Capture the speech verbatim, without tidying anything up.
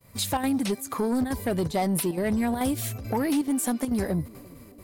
find that's cool enough for the Gen Zer in your life, or even something you're